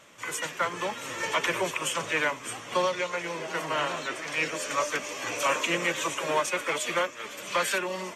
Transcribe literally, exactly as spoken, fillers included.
Presentando, ¿a qué conclusión llegamos? Todavía no hay un tema definido si va a ser alquímicos, cómo va a ser, pero sí va, va a ser un